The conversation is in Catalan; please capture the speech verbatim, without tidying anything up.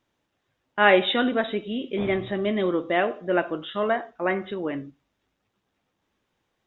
A això li va seguir el llançament europeu de la consola a l'any següent.